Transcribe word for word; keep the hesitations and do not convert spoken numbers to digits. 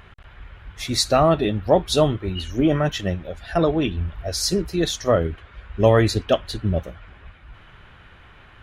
She starred in Rob Zombie's reimagining of Halloween as Cynthia Strode, Laurie's adopted mother.